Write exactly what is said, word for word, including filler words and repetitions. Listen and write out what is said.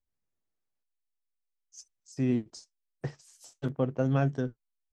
Si se portas mal, te